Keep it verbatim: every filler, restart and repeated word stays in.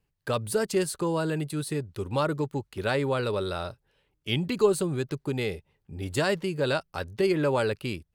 కబ్జా చేసుకోవాలని చూసే దుర్మార్గపు కిరాయివాళ్ళ వల్ల ఇంటి కోసం వెతుక్కునే నిజాయితీగల అద్దె ఇళ్ళవాళ్ళకి